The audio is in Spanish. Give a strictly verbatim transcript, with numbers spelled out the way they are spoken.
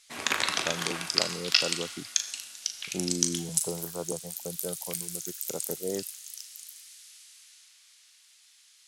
un planeta, algo así. Y entonces allá se encuentran con unos extraterrestres